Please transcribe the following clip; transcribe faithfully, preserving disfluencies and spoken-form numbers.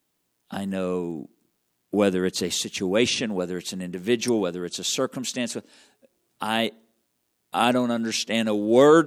I know whether it's a situation, whether it's an individual, whether it's a circumstance, I I don't understand a word